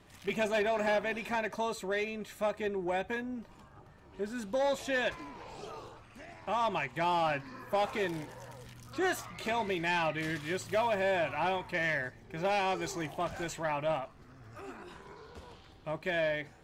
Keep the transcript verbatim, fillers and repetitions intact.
because I don't have any kind of close range fucking weapon. This is bullshit. Oh my god. Fucking... Just kill me now, dude. Just go ahead. I don't care. Because I obviously fucked this route up. Okay.